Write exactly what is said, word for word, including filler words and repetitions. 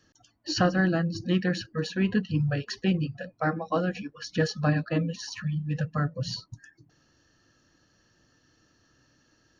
Sutherland later persuaded him by explaining that pharmacology was just biochemistry with a purpose.